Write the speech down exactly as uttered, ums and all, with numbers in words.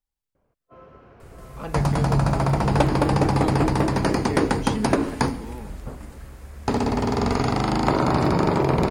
아, 네, 그래서